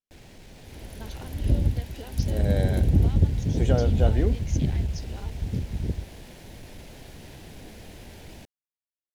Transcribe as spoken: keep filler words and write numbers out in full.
Nach Anhören der Platte äh, war man sich nicht einig, sie einzuladen.